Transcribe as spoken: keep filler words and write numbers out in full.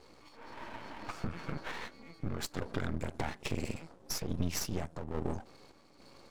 Nuestro plan de ataque se inicia, Tobogo.